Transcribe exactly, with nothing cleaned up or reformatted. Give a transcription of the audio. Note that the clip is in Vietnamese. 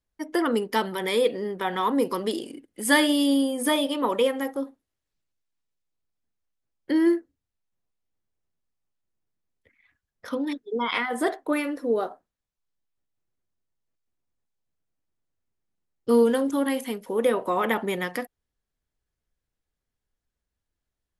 Tức tức là mình cầm vào đấy, vào nó mình còn bị dây dây cái màu đen ra cơ. Ừ, không hề lạ, rất quen thuộc. Ừ, nông thôn hay thành phố đều có, đặc biệt là các